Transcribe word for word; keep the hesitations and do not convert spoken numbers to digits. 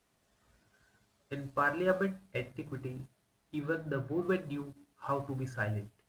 In Parliament antiquity, even the movement knew how to be silent.